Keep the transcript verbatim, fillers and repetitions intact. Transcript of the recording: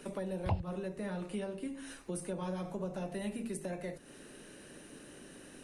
तो पहले रंग भर लेते हैं हल्की हल्की, उसके बाद आपको बताते हैं कि किस तरह के